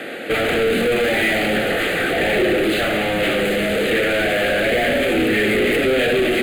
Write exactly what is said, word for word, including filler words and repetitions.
dove diciamo per ragazzi